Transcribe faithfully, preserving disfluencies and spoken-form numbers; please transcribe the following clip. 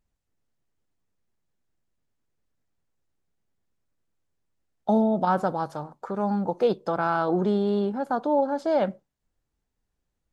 어, 맞아, 맞아. 그런 거 꽤 있더라. 우리 회사도 사실